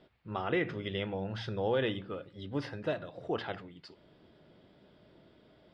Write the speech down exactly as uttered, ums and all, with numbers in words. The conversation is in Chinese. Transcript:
马列主义联盟是挪威的一个已不存在的霍查主义组。